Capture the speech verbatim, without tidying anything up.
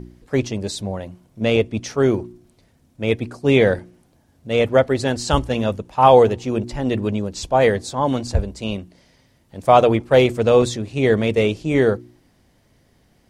preaching this morning. May it be true. May it be clear. May it represent something of the power that you intended when you inspired Psalm one seventeen. And Father, we pray for those who hear, may they hear